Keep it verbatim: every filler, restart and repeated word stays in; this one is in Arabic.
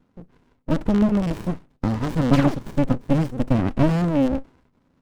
وتكون مؤمن بالصح على حسب درجة الشخصية التفكير بتاعك.